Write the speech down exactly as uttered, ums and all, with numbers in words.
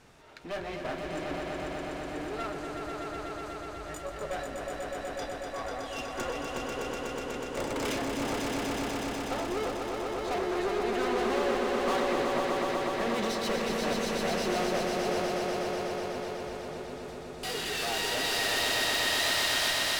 ಇಲ್ಲ ನೈಟ್ ಎಲ್ಲ Let me just check it out.